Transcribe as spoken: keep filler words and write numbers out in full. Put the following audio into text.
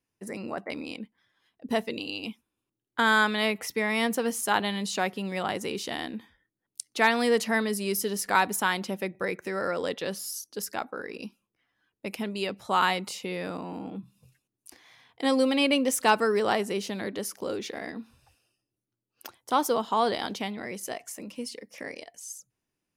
what they mean. Epiphany. Um, an experience of a sudden and striking realization. Generally, the term is used to describe a scientific breakthrough or religious discovery. It can be applied to an illuminating discovery, realization, or disclosure. It's also a holiday on January sixth, in case you're curious.